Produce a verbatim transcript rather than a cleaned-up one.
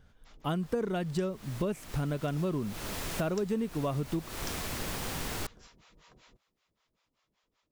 आंतरराज्य बस स्थानकांवरून सार्वजनिक वाहतूक